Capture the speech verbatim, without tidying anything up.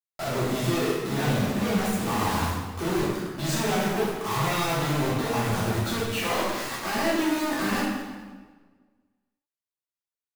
이게 그냥 아, 그 이슬 아니고 아라비는 것도 많이 가거든요. 그렇죠. 아라비는 아라